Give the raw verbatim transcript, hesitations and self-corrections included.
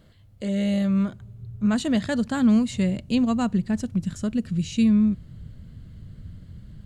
מה שמייחד אותנו, שאם רוב האפליקציות מתייחסות לכבישים,